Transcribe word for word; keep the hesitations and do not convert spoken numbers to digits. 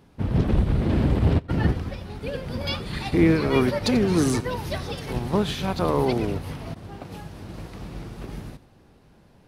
Here it is, the shadow.